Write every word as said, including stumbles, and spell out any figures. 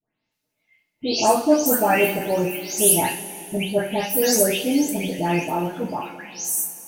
He also provided the voice Ahab in Professor Layton in The Diabolical Box.